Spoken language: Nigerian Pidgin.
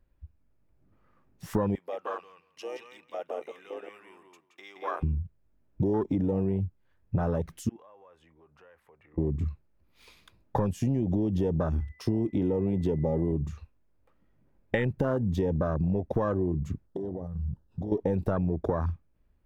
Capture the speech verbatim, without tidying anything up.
From Ibadan, join Ibadan Ilorin road A one go Ilorin, na like two hours you go drive for the road. Continue go Jeba through Ilorin Jeba road. Enter Jeba Mokwa road A one, go enter Mokwa.